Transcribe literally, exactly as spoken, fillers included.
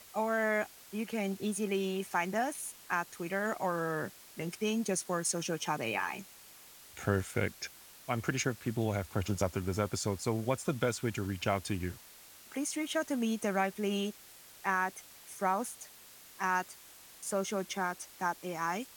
Or you can easily find us at Twitter or LinkedIn just for Social Chat A I. Perfect. I'm pretty sure people will have questions after this episode. So what's the best way to reach out to you? Please reach out to me directly at frost at socialchat dot A I.